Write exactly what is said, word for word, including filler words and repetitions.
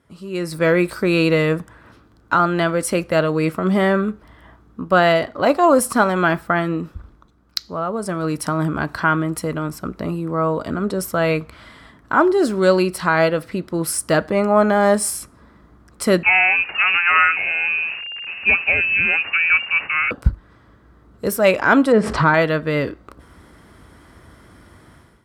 He is very creative. I'll never take that away from him. But like I was telling my friend, well, I wasn't really telling him. I commented on something he wrote. And I'm just like, I'm just really tired of people stepping on us to... It's like, I'm just tired of it.